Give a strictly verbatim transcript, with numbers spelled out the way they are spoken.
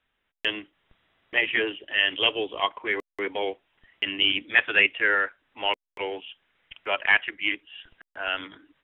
measures and levels are queryable. In the metadata models, we've got attributes, um,